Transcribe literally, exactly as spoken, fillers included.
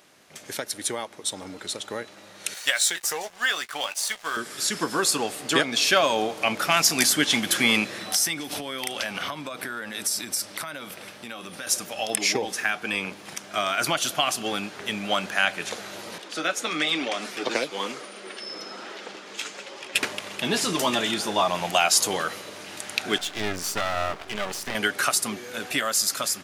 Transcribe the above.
effectively two outputs on them, because that's great. Yeah, so it's cool. Really cool and super super versatile. During yep. the show, I'm constantly switching between single coil and humbucker, and it's it's kind of, you know, the best of all the sure. worlds happening uh, as much as possible in, in one package. So that's the main one for okay. this one. And this is the one that I used a lot on the last tour, which is, uh, you know, standard custom, uh, P R S's custom